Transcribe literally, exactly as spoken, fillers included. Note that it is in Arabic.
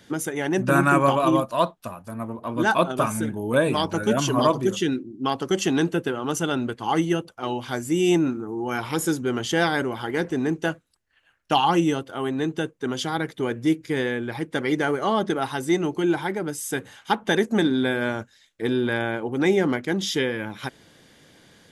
مثلا يعني انت ده انا ممكن ببقى تعقيد. بتقطع، ده انا ببقى لا بتقطع بس، من ما جوايا، ده يا اعتقدش ما نهار ابيض. اعتقدش إن- ما اعتقدش ان انت تبقى مثلا بتعيط او حزين وحاسس بمشاعر وحاجات، ان انت تعيط او ان انت ت- مشاعرك توديك آه، لحته بعيده قوي. اه تبقى حزين وكل حاجه، بس حتى رتم ال- الاغنيه ما كانش